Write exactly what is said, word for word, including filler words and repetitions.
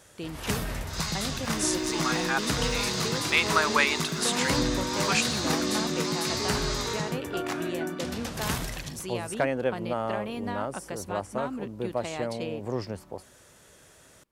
Sipping my half cane, I made my way into the street, pushed Pozyskanie drewna u nas w lasach odbywa się w różny sposób.